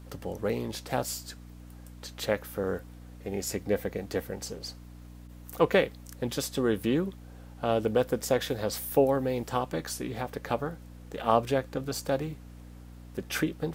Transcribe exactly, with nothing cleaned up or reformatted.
multiple range tests to check for any significant differences. Okay, and just to review, uh, the method section has four main topics that you have to cover: the object of the study, the treatment